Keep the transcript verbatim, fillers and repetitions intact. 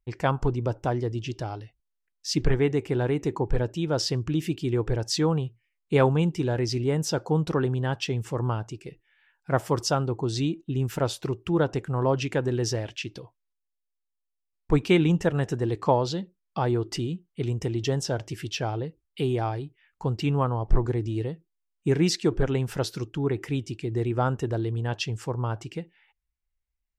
nel campo di battaglia digitale. Si prevede che la rete cooperativa semplifichi le operazioni e aumenti la resilienza contro le minacce informatiche, rafforzando così l'infrastruttura tecnologica dell'esercito. Poiché l'Internet delle cose, I O T, e l'intelligenza artificiale, A I, continuano a progredire, il rischio per le infrastrutture critiche derivante dalle minacce informatiche